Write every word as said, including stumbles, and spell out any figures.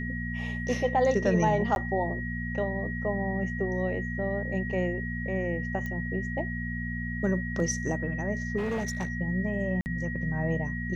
¿Y qué tal el Yo clima en también. Japón? ¿Cómo, cómo estuvo esto? ¿En qué eh, estación fuiste? Bueno, pues la primera vez fui en la estación de, de primavera